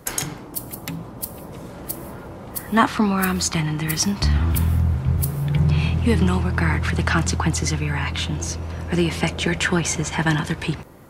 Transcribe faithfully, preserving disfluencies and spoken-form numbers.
Not from where I'm standing, there isn't. You have no regard for the consequences of your actions or the effect your choices have on other people.